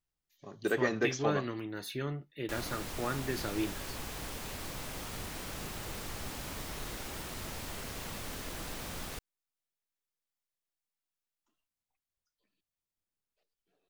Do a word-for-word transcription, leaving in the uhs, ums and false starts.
Su antigua denominación era San Juan de Sabinas.